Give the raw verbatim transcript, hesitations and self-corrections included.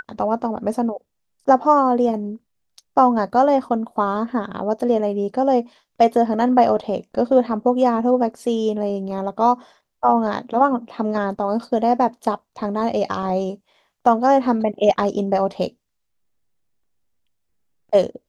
ตองว่าตองแบบไม่สนุกแล้วพอเรียนตองอ่ะก็เลยค้นคว้าหาว่าจะเรียนอะไรดีก็เลยไปเจอทางด้านไบโอเทคก็คือทำพวกยาพวกวัคซีนอะไรอย่างเงี้ยแล้วก็ตองอ่ะระหว่างทำงานตองก็คือได้แบบจับทางด้าน เอ ไอ ตองก็เลยทำเป็น เอ ไอ in Biotech เออ